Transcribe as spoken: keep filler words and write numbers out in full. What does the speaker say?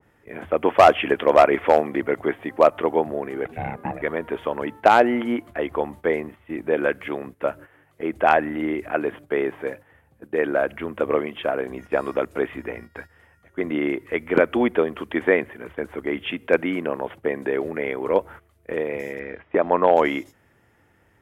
È stato facile trovare i fondi per questi quattro comuni, perché praticamente sono i tagli ai compensi della giunta e i tagli alle spese della giunta provinciale, iniziando dal presidente. Quindi è gratuito in tutti i sensi, nel senso che il cittadino non spende un euro, eh, siamo noi